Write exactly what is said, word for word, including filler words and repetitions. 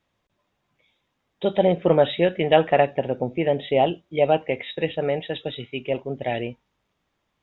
Tota la informació tindrà el caràcter de confidencial llevat que expressament s'especifiqui el contrari.